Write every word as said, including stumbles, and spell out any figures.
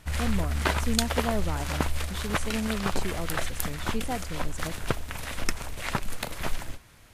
One morning, soon after their arrival, as she was sitting with her two elder sisters, she said to Elizabeth,